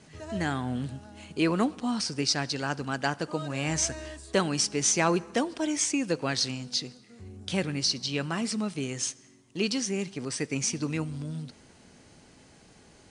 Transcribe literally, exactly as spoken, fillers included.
Não, eu não posso deixar de lado uma data como essa, tão especial e tão parecida com a gente. Quero neste dia, mais uma vez, lhe dizer que você tem sido o meu mundo.